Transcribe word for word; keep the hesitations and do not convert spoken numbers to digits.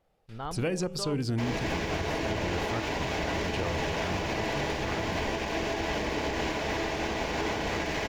Today's episode is a new